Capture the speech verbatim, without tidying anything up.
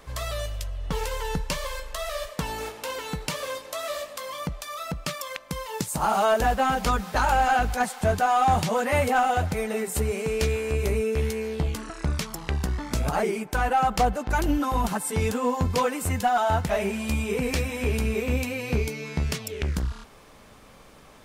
ಸಾಲದ ದೊಡ್ಡ ಕಷ್ಟದ ಹೊರೆಯ ಇಳಿಸಿ ರೈತರ ಬದುಕನ್ನು ಹಸಿರುಗೊಳಿಸಿದ ಕೈ